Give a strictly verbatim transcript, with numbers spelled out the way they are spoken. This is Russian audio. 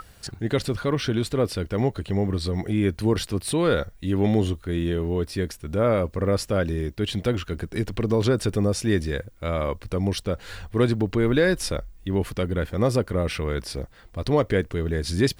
Мне кажется, это хорошая иллюстрация к тому, каким образом и творчество Цоя, его музыка, и его тексты, да, прорастали точно так же, как это, это продолжается, это наследие, а, потому что вроде бы появляется его фотография, она закрашивается, потом опять появляется. Здесь